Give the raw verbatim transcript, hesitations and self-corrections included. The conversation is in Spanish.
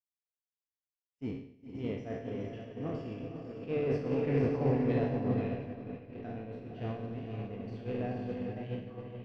Sí, sí, exacto. No, sí, que es como que muy común, ¿verdad? También lo he escuchado en Venezuela, en México.